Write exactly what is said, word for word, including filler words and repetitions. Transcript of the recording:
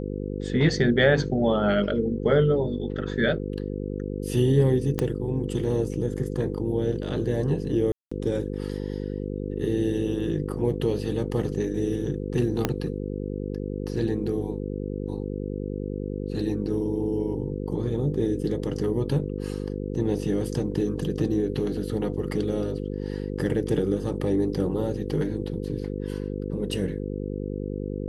Sí, si es viajes como a algún pueblo o otra ciudad. Sí, voy a visitar como mucho las, las que están como al- aldeañas y voy a visitar eh, como todo hacia la parte de, del norte, saliendo, saliendo, ¿cómo se llama? De, de la parte de Bogotá. Demasiado bastante entretenido toda esa zona porque las carreteras las han pavimentado más y todo eso, entonces, como chévere.